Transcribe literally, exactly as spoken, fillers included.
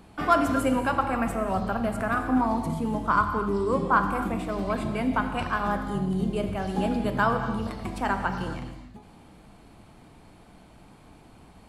Aku habis bersihin muka pakai micellar water dan sekarang aku mau cuci muka aku dulu pakai facial wash dan pakai alat ini biar kalian juga tahu gimana cara pakainya.